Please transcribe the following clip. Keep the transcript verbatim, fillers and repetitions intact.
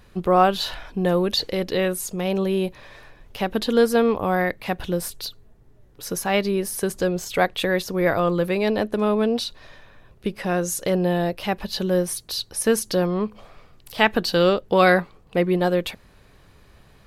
broad note, it is mainly capitalism or capitalist societies, systems, structures we are all living in at the moment. Because in a capitalist system, capital, or maybe another term,